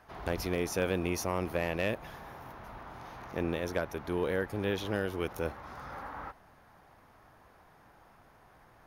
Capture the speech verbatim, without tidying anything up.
nineteen eighty-seven Nissan Vanette, and it's got the dual air conditioners with the